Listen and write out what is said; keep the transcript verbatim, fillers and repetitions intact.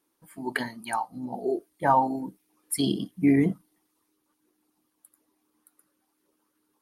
附近有無幼稚園？